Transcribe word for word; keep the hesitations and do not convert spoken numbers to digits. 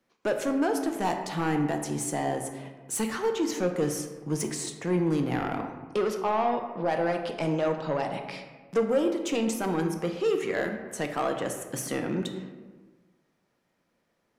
But for most of that time, Betsy says, psychology's focus was extremely narrow. It was all rhetoric and no poetic. The way to change someone's behavior, psychologists assumed,